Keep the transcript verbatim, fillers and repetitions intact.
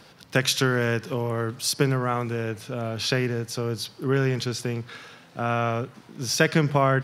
texture it or spin around it, uh, shade it. So it's really interesting. Uh, the second part